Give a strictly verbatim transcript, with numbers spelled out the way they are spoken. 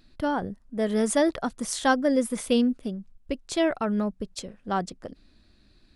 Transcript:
all. The result of the struggle is the same thing, picture or no picture, logical.